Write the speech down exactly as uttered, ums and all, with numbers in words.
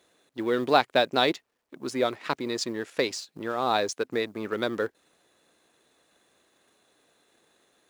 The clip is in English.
You were in black that night. It was the unhappiness in your face and your eyes that made me remember.